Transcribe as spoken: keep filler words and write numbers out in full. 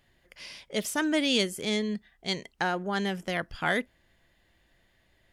If somebody is in an, uh, one of their parts,